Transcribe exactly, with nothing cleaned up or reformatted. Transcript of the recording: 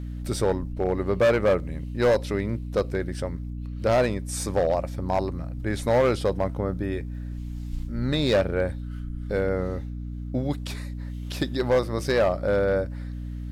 inte såld på Oliver Berg-värvningen. Jag tror inte att det är liksom, det här är inget svar för Malmö. Det är snarare så att man kommer bli mer eh, ok, vad ska man säga eh,